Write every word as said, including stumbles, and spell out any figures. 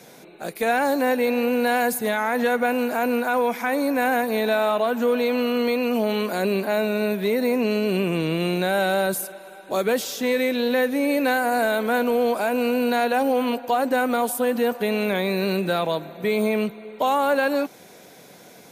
أكان للناس عجبا أن أوحينا إلى رجل منهم أن أنذر الناس وبشر الذين آمنوا أن لهم قدم صدق عند ربهم. قال